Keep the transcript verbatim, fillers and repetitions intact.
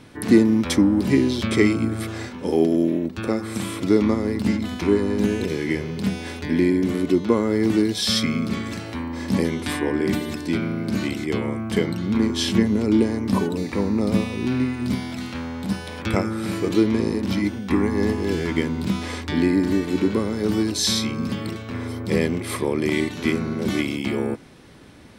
into his cave. Oh, Puff the mighty dragon lived by the sea, and frolicked in the autumn mist in a land called Onali. Puff the magic dragon lived by the sea, and frolicked in the autumn